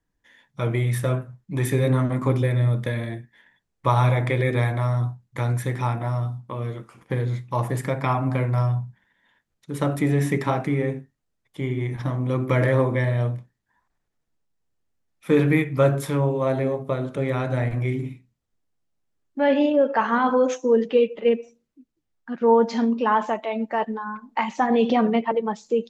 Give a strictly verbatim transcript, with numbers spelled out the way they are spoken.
अभी सब डिसीजन हमें खुद लेने होते हैं। बाहर अकेले रहना, ढंग से खाना, और फिर ऑफिस का काम करना, तो सब चीज़ें सिखाती है कि हम लोग बड़े हो गए हैं अब। फिर भी बच्चों वाले वो पल तो याद आएंगे ही। वही, कहाँ वो स्कूल के ट्रिप, रोज हम क्लास अटेंड करना। ऐसा नहीं कि हमने खाली मस्ती